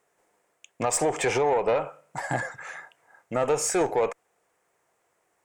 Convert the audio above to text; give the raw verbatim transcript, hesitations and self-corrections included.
На слух тяжело, да? Надо ссылку от